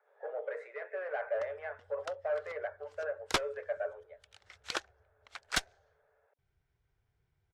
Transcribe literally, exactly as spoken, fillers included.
Como presidente de la Academia, formó parte de la Junta de Museos de Cataluña.